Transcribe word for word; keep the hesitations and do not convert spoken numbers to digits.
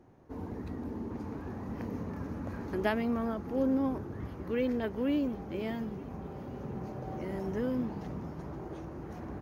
Ang daming mga puno. Green na green. Ayan. Ayan dun.